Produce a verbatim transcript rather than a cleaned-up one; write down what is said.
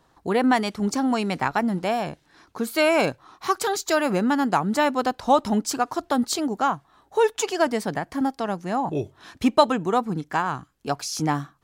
오랜만에 동창 모임에 나갔는데 글쎄 학창시절에 웬만한 남자애보다 더 덩치가 컸던 친구가 홀쭉이가 돼서 나타났더라고요. 오. 비법을 물어보니까 역시나